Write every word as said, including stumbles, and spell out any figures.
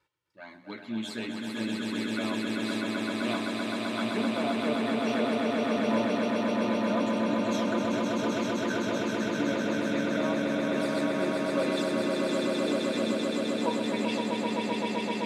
What can you say definitively about this? Well, I'm doing what I'm doing in the show.